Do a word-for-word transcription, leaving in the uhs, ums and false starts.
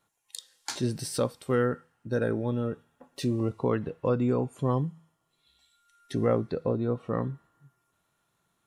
which is the software that I wanted to record the audio from, to route the audio from.